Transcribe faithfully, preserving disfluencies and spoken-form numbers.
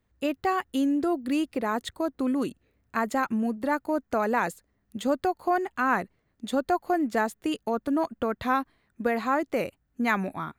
ᱮᱴᱟᱜ ᱤᱱᱫᱳᱼᱜᱨᱤᱠ ᱨᱟᱡᱽ ᱠᱚ ᱛᱩᱞᱩᱡ ᱟᱡᱟᱜ ᱢᱩᱫᱽᱨᱟ ᱠᱚ ᱛᱚᱞᱟᱥ ᱡᱷᱚᱛᱚᱠᱷᱚᱱ ᱟᱨ ᱡᱷᱚᱛᱚᱠᱷᱚᱱ ᱡᱟᱹᱥᱛᱤ ᱚᱛᱱᱚᱜ ᱴᱚᱴᱷᱟ ᱵᱮᱲᱦᱟᱣᱛᱮ ᱧᱟᱢᱚᱜᱼᱟ ᱾